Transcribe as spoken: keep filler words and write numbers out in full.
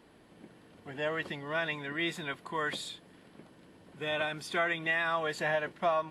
with everything running. The reason, of course, that I'm starting now is I had a problem